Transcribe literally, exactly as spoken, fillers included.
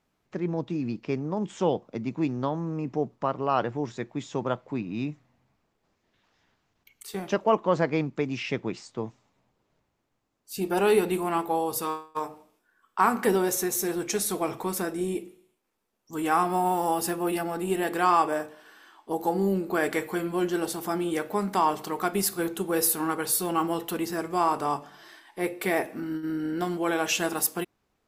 altri motivi che non so e di cui non mi può parlare, forse qui sopra qui, Sì. c'è qualcosa che impedisce questo. Sì, però io dico una cosa, anche dovesse essere successo qualcosa di, vogliamo, se vogliamo dire, grave, o comunque che coinvolge la sua famiglia e quant'altro, capisco che tu puoi essere una persona molto riservata e che mm, non vuole lasciare trasparire.